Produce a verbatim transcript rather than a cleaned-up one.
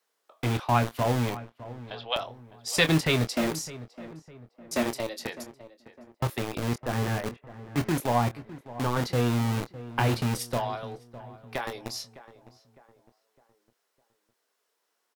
any high volume as well. seventeen attempts. seventeen attempts. Nothing in this day and age. This is like nineteen eighties style games.